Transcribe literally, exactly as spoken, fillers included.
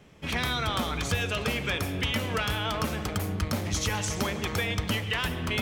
Count on, it says I'll leave and be around. It's just when you think you got me.